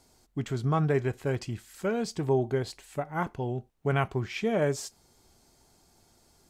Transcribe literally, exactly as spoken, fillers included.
which was Monday the thirty-first of August for Apple, when Apple shares